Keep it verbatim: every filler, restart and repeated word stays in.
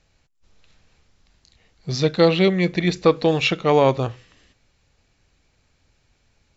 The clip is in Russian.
закажи мне триста тонн шоколада